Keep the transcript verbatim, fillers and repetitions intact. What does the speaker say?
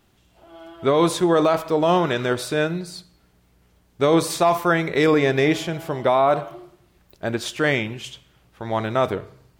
those who are left alone in their sins, those suffering alienation from God and estranged from one another.